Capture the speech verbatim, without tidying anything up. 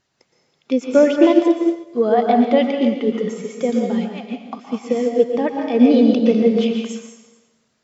Disbursements were entered into the system by an officer without any independent checks.